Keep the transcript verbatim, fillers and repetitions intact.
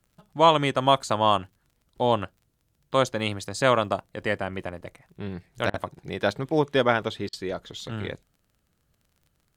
valmiita maksamaan, on toisten ihmisten seuranta ja tietää, mitä ne tekee. Mm. Tä, niin tästä me puhuttiin vähän tuossa hissijaksossakin. Mm.